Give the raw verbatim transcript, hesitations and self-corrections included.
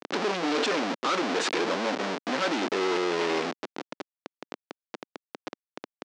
ところももちろんあるんですけれども、やはり、えー